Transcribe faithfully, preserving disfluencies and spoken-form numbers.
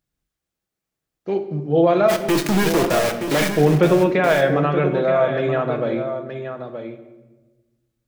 तो वो वाला फेस टू फेस होता है, लाइक फोन पे तो वो क्या है, मना कर देगा नहीं आना भाई। नहीं आना भाई।